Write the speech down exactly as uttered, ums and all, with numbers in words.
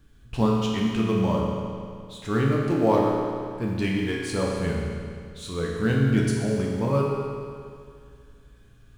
Plunge into the mud, strain up the water, and digging itself in, so that Grim gets only mud